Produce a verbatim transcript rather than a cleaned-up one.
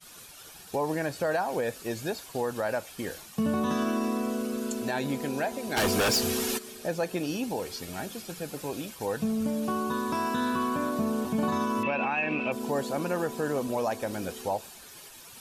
What we're going to start out with is this chord right up here. Now you can recognize this as like an E voicing, right? Just a typical E chord. But I'm, of course, I'm going to refer to it more like I'm in the twelfth